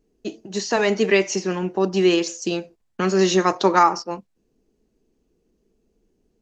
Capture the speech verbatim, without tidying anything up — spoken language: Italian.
I- giustamente i prezzi sono un po' diversi. Non so se ci hai fatto caso.